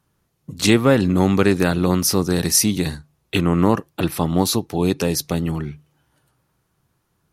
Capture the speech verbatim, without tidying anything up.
Lleva el nombre de Alonso de Ercilla, en honor al famoso poeta español.